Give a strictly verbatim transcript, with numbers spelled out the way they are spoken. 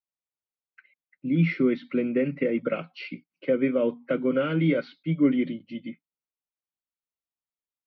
Liscio e splendente ai bracci, che aveva ottagonali a spigoli rigidi.